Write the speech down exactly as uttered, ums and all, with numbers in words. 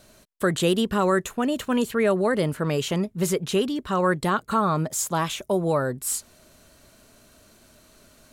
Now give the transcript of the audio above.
For J D Power twenty twenty-three award information, visit j d power dot com slash awards.